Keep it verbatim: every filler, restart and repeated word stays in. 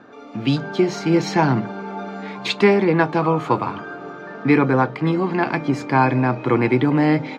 Vítěz je sám. Čte Renata Wolfová. Vyrobila knihovna a tiskárna pro nevidomé